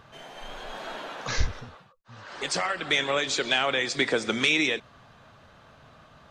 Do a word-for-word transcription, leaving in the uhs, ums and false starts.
It's hard to be in a relationship nowadays because the media